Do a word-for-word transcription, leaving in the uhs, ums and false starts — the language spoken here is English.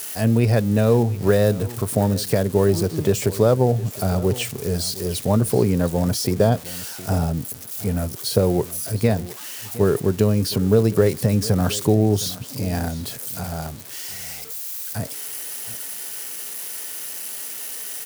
And we had no red performance categories at the district level, uh, which is, is wonderful. You never want to see that. Um, you know, so again, we're, we're doing some really great things in our schools, and um, I,